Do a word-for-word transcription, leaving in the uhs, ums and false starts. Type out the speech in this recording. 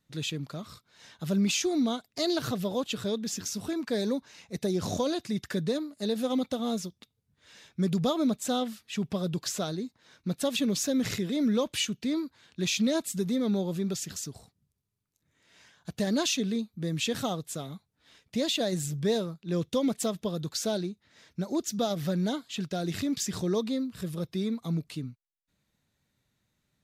לשם כך, אבל משום מה אין לחברות שחיות בסכסוכים כאלו את היכולת להתקדם אל עבר המטרה הזאת. מדובר במצב שהוא פרדוקסלי, מצב שנושא מחירים לא פשוטים לשני הצדדים המעורבים בסכסוך. הטענה שלי בהמשך ההרצאה תהיה שההסבר לאותו מצב פרדוקסלי נעוץ בהבנה של תהליכים פסיכולוגיים חברתיים עמוקים.